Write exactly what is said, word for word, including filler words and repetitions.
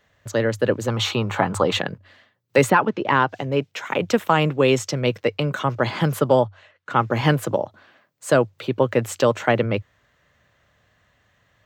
translators that it was a machine translation. They sat with the app and they tried to find ways to make the incomprehensible comprehensible so people could still try to make